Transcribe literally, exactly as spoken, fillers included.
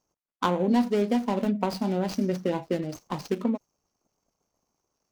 Algunas de ellas abren paso a nuevas investigaciones, así como